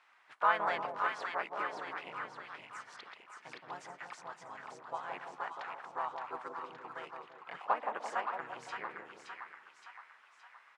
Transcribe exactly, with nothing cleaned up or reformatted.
The fine landing was right there where we came as we insisted, and it was an excellent one, a wide, flat-topped rock overlooking the lake, and quite out of sight from the interior.